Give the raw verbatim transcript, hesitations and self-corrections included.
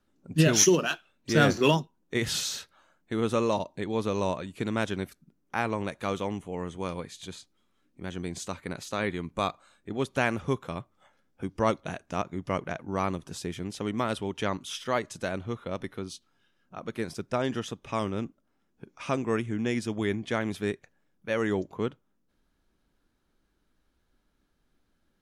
Until, yeah, I saw that. Sounds yeah, long. It's it was a lot. It was a lot. You can imagine if how long that goes on for as well. It's just imagine being stuck in that stadium. But it was Dan Hooker who broke that duck, who broke that run of decisions. So we might as well jump straight to Dan Hooker, because up against a dangerous opponent, Hungary, who needs a win, James Vick, very awkward.